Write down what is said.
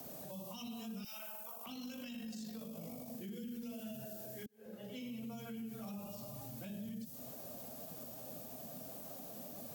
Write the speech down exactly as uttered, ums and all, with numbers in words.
for alle, for alle mennesker. Uten, uten, ingen var utelatt, men ut